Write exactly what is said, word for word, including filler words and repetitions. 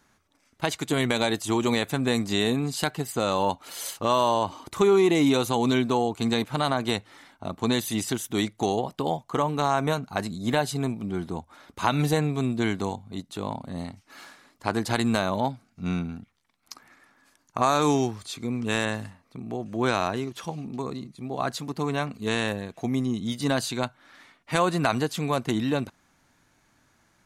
팔십구 점 일 메가헤르츠 조종의 에프엠 대행진 시작했어요. 어, 토요일에 이어서 오늘도 굉장히 편안하게 보낼 수 있을 수도 있고 또 그런가 하면 아직 일하시는 분들도 밤샌 분들도 있죠. 예. 다들 잘 있나요? 음. 아유, 지금 예. 뭐 뭐야? 이거 처음 뭐, 뭐 아침부터 그냥 예, 고민이 이진아 씨가 헤어진 남자친구한테 일 년